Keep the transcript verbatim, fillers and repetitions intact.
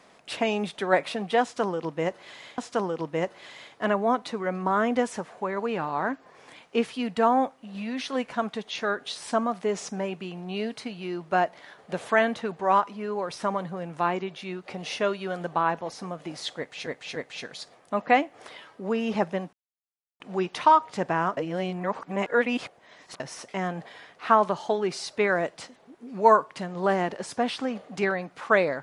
change direction just a little bit, just a little bit. And I want to remind us of where we are. If you don't usually come to church, some of this may be new to you, but the friend who brought you or someone who invited you can show you in the Bible some of these scriptures. Okay? We have been, we talked about and how the Holy Spirit worked and led, especially during prayer.